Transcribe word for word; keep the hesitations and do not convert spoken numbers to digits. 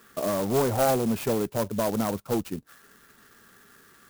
uh, Roy Hall on the show that talked about when I was coaching.